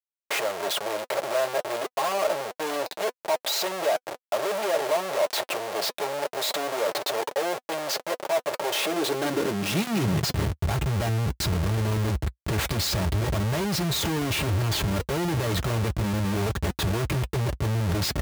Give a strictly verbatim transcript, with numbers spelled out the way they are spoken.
show this week when the R and B hip-hop singer Olivia Longott joined us in the studio to talk all things hip-hop. Of course, she was a member of Genius, backing band to the one and fifty Cent. What an amazing story she has from her early days growing up in New York to working in the movies